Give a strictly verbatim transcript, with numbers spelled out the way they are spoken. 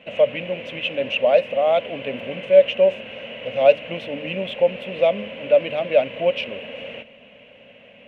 Die Verbindung zwischen dem Schweißdraht und dem Grundwerkstoff, das heißt Plus und Minus kommen zusammen und damit haben wir einen Kurzschluss.